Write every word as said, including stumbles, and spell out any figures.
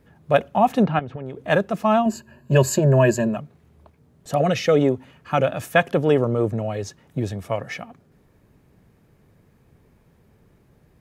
But oftentimes when you edit the files, you'll see noise in them. So I want to show you how to effectively remove noise using Photoshop.